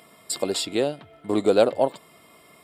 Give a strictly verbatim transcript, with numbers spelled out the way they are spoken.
qilishiga burgalar orqali